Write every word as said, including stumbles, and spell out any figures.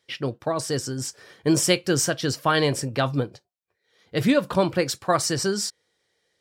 processes in sectors such as finance and government. If you have complex processes,